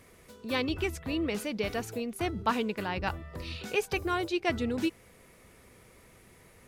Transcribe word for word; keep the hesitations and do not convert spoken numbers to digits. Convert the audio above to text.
यानी कि स्क्रीन में से डेटा स्क्रीन से बाहर निकल आएगा। इस टेक्नोलॉजी का जुनूबी